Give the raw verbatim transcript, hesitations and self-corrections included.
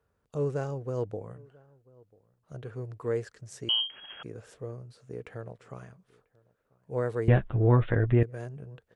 O thou well-born, under whom grace conceived be the thrones of the eternal triumph, or ever yet the warfare be abandoned,